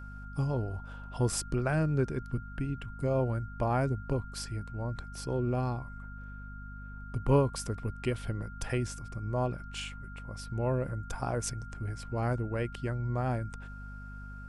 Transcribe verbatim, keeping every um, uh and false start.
Oh, how splendid it would be to go and buy the books he had wanted so long. The books that would give him a taste of the knowledge which was more enticing to his wide-awake young mind